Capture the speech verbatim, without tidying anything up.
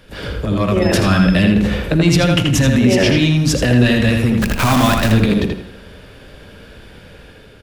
a lot of yeah. the time. And and these young kids have these yeah. dreams, and they, they think, how am I ever going to